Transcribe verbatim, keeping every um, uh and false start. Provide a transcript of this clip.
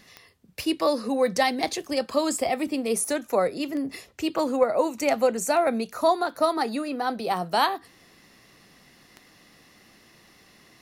people who were diametrically opposed to everything they stood for, even people who were Ovdei Avodah Zarah, Mikol Makom Hayu Imam Bi'ahava.